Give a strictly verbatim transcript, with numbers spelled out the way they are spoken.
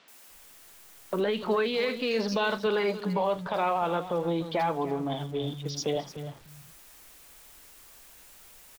तो लाइक वही है कि इस बार तो लाइक बहुत खराब हालत हो गई, क्या बोलूं मैं अभी इस पे।